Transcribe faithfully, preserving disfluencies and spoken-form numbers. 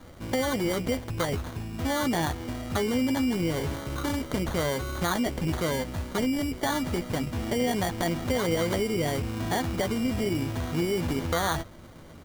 four-wheel disc brakes, floor mats, aluminum wheels, cruise control, climate control, premium sound system, A M F and stereo radio, F W D, rear defrost.